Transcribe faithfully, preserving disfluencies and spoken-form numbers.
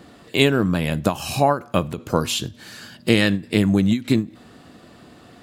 inner man, the heart of the person. And and when you can